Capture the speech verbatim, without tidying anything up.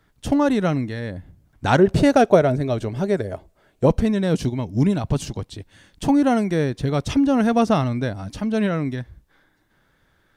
총알이라는 게 나를 피해갈 거야 라는 생각을 좀 하게 돼요. 옆에 있는 애가 죽으면 운이 나빠서 죽었지. 총이라는 게 제가 참전을 해봐서 아는데, 아, 참전이라는 게